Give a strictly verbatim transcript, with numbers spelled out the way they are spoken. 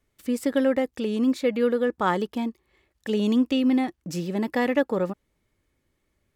ഓഫീസുകളുടെ ക്ലീനിംഗ് ഷെഡ്യൂളുകൾ പാലിക്കാൻ ക്ലീനിംഗ് ടീമിന് ജീവനക്കാരുടെ കുറവുണ്ട്.